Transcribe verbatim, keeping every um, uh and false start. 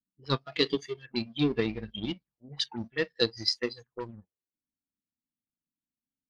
És el paquet ofimàtic lliure i gratuït més complet que existeix actualment.